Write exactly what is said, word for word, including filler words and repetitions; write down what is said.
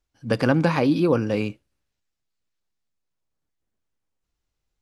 ده كلام ده حقيقي ولا ايه؟